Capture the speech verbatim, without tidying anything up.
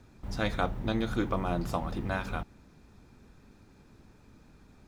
ใช่ครับนั่นก็คือประมาณสองอาทิตย์หน้าครับ